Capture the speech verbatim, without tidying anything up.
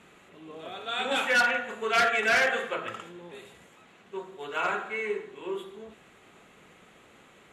वो क्या है तो खुदा की इनायत उस पर नहीं। तो खुदा के दोस्तों